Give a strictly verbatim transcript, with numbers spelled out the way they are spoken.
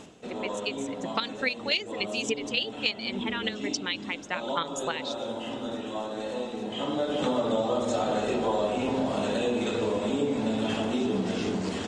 It's, it's, it's a fun free quiz and it's easy to take, and, and head on over to mike types dot com slash.